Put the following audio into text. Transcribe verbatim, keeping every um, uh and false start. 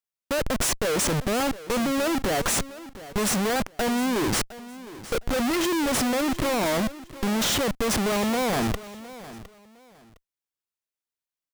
Toilet space above or below decks was left unused, but provision was made for all, and the ship was well manned.